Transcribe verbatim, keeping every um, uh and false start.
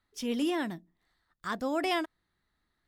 ചെളിയാണ്. അതോടെയാണ്